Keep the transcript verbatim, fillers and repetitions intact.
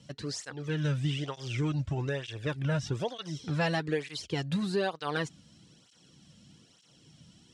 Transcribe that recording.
À tous. Nouvelle vigilance jaune pour neige et verglas vendredi. Valable jusqu'à douze heures dans la